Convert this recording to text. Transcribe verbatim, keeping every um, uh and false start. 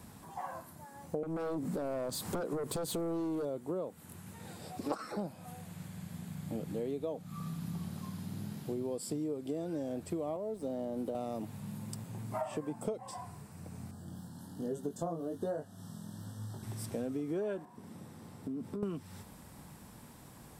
Homemade uh, split rotisserie uh, grill. There you go. We will see you again in two hours and um, should be cooked. There's the tongue right there. It's gonna be good. Mm-mm.